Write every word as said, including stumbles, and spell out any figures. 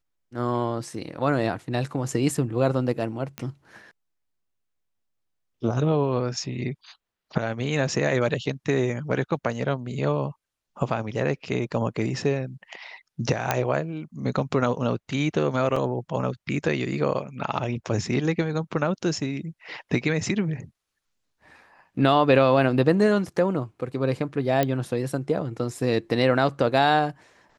No, sí. Bueno, y al final, como se dice, un lugar donde caer muerto. Claro, sí, para mí, no sé, hay varias gente, varios compañeros míos o familiares que como que dicen, ya igual me compro una- un autito, me ahorro para un autito, y yo digo, no, imposible que me compre un auto, si, ¿de qué me sirve? No, pero bueno, depende de dónde esté uno. Porque, por ejemplo, ya yo no soy de Santiago. Entonces, tener un auto acá.